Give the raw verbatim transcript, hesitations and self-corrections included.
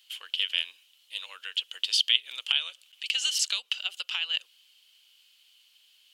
were given in order to participate in the pilot? Because the scope of the pilot